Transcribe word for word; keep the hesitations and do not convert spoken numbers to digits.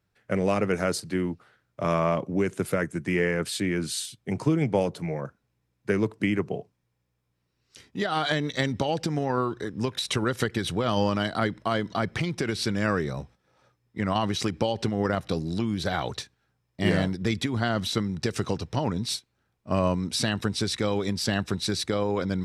And a lot of it has to do uh, with the fact that the A F C is, including Baltimore, they look beatable. Yeah, and, and Baltimore it looks terrific as well. And I, I, I, I painted a scenario. You know, obviously Baltimore would have to lose out. And yeah. they do have some difficult opponents. Um, San Francisco in San Francisco, and then